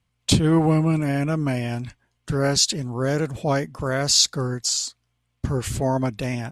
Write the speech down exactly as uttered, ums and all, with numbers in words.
Two women and a man dressed in red and white grass skirts perform a dance.